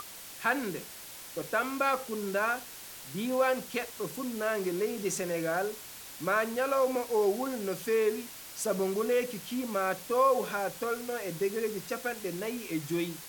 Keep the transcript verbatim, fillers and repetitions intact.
hande ko Tambacounda diwan keɗɗo funnange leydi Sénégal ma ñalawma o wul no feewi sabu nguleki kima tow ha tolno e degré ji capanɗe nayi e joyi